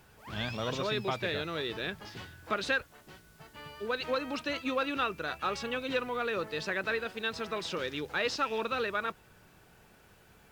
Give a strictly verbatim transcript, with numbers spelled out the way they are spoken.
Eh, la gorda Això ho ha dit vostè, jo no ho he dit, eh? Per cert, ho ha, dit, ho ha dit vostè i ho va dir un altre. El senyor Guillermo Galeote, secretari de Finances del P S O E, diu: a esa gorda le van a